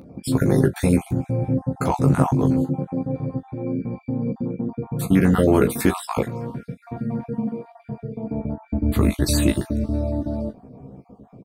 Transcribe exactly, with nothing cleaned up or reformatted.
Swimming in Pink, called an album. For you to know what it feels like. For you to see.